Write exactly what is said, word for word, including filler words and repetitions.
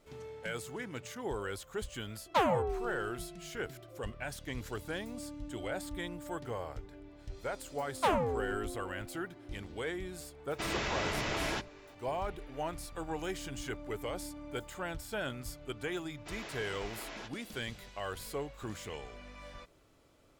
As we mature as Christians, our prayers shift from asking for things to asking for God. That's why some prayers are answered in ways that surprise us. God wants a relationship with us that transcends the daily details we think are so crucial.